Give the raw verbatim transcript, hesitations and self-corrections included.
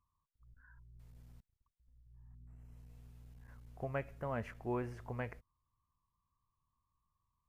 Como é que estão as coisas, como é que